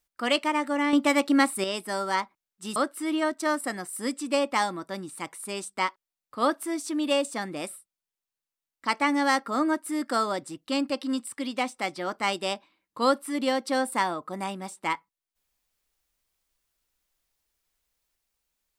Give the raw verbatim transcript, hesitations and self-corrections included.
これからご覧いただきます映像は、交通量調査の数値データをもとに作成した交通シミュレーションです。片側交互通行を実験的に作り出した状態で交通量調査を行いました。